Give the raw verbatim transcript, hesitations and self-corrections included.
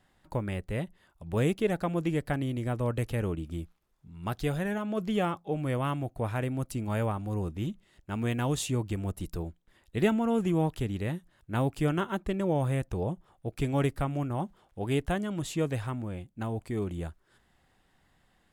Komete, boĩkĩra kamũthige kanini gathondeke rũrigi. Makĩoherera mũthia ũmwe wa mũkwa harĩ mũting'oe wa mũrũthi na mwena ũcio ũngĩ mũtitũ. Rĩrĩa mũrũthi wokĩrire na ũkĩona atĩ nĩ wohetwo, ũkĩng'ũrĩka mũno, ũgĩĩta nyamũ ciothe hamwe na ũkĩũria,